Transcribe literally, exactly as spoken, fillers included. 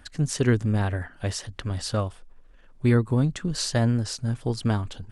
Let's consider the matter, I said to myself. We are going to ascend the Sneffels Mountain.